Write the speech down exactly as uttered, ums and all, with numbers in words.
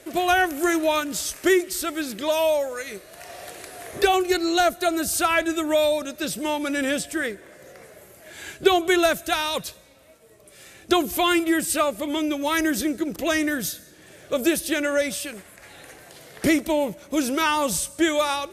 Everyone speaks of his glory. Don't get left on the side of the road at this moment in history. Don't be left out. Don't find yourself among the whiners and complainers of this generation. People whose mouths spew out